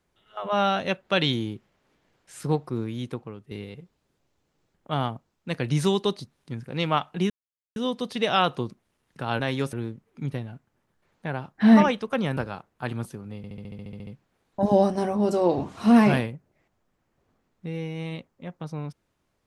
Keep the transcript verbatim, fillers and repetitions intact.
はやっぱりすごくいいところで、まあ、なんかリゾート地っていうんですかね。まあ、リゾート地でアートが内容するみたいな。だから、ハはい。ワイとかにはなんかありますよね。おー、なるほど。はい。はい。で、やっぱその